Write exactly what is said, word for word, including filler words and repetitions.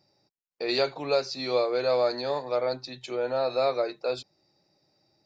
Eiakulazioa bera baino garrantzitsuena da gaitasun hori.